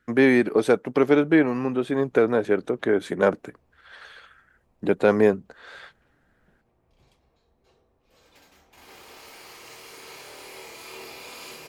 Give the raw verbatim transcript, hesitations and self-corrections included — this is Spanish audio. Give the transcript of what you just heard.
Vivir, o sea, tú prefieres vivir en un mundo sin internet, ¿cierto? Que sin arte. Yo también.